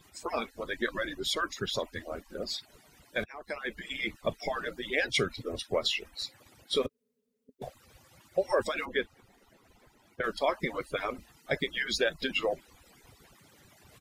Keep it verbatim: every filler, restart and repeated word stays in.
front when they get ready to search for something like this? And how can I be a part of the answer to those questions? So, or if I don't get there talking with them, I can use that digital